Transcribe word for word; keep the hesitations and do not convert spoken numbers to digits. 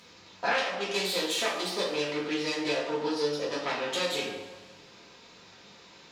Alright, applications shortlisted may represent their proposals at the final judging.